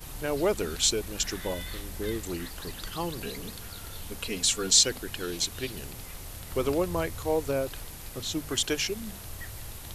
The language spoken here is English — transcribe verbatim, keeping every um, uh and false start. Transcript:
Now whether, said Mister Baughman, gravely propounding the case for his secretary's opinion, whether one might call that a superstition?